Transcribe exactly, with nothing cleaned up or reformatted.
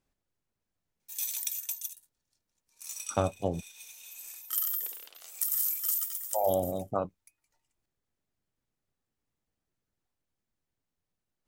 ครับผมอ๋อครับ